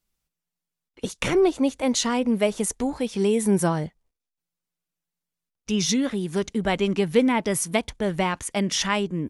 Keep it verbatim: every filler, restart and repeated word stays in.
Ich kann mich nicht entscheiden, welches Buch ich lesen soll. Die Jury wird über den Gewinner des Wettbewerbs entscheiden.